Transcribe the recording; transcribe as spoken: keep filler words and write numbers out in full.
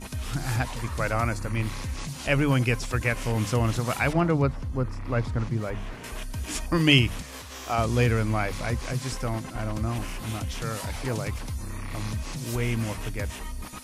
I have to be quite honest. I mean, everyone gets forgetful and so on and so forth. I wonder what, what life's going to be like for me uh, later in life. I, I just don't, I don't know. I'm not sure. I feel like I'm way more forgetful.